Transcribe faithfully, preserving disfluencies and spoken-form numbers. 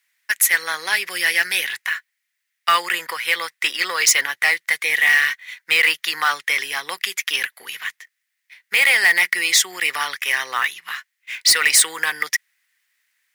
Katsellaan laivoja ja merta. Aurinko helotti iloisena täyttä terää, meri kimalteli ja lokit kirkuivat. Merellä näkyi suuri valkea laiva. Se oli suunnannut